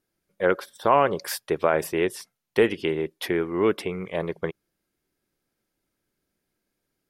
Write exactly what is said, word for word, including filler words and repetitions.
electronics devices dedicated to routing and communication.